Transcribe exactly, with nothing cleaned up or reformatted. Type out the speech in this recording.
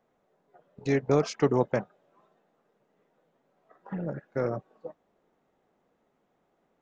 The door stood open. Like, uh,